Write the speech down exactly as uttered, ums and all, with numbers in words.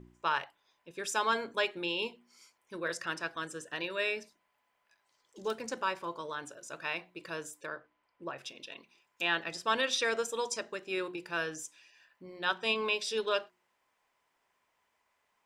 But if you're someone like me who wears contact lenses anyway, look into bifocal lenses, okay? Because they're life-changing. And I just wanted to share this little tip with you because nothing makes you look